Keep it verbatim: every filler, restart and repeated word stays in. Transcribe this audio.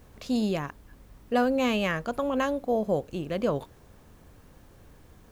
ทีอะแล้วไงอะก็ต้องมานั่งโกหกอีกแล้วเดี๋ยว